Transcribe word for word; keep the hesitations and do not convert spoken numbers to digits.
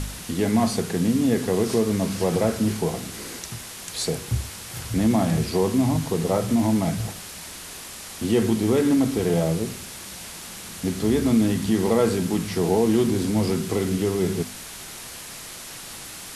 Є маса каміння, яка викладена в квадратній формі. Все. Немає жодного квадратного метра. Є будівельні матеріали, відповідно на які в разі будь-чого люди зможуть пред'явити